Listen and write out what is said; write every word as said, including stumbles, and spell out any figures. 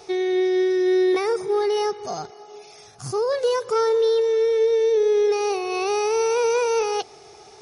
مما خلق خلق من